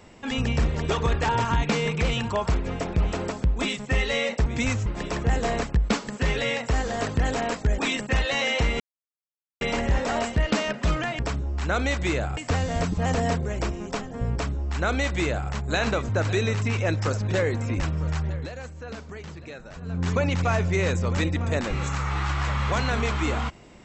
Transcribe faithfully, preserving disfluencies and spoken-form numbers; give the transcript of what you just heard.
We celebrate, peace, celebrate, celebrate, we celebrate, celebrate. Namibia, celebrate. Namibia, land of stability and prosperity. Let us celebrate together. twenty-five years of independence. One Namibia.